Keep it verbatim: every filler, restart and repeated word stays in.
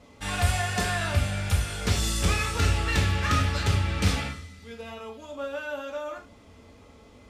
Without a woman or